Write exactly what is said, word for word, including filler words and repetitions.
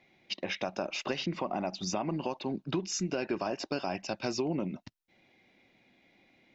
Berichterstatter sprechen von einer Zusammenrottung dutzender gewaltbereiter Personen.